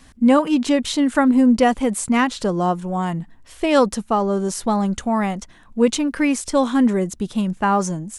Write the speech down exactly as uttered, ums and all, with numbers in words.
No Egyptian from whom death had snatched a loved one failed to follow the swelling torrent, which increased till hundreds became thousands.